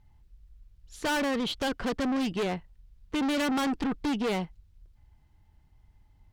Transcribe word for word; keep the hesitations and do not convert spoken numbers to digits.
साढ़ा रिश्ता खतम होई गेआ ऐ ते मेरा मन त्रुट्टी गेआ ऐ।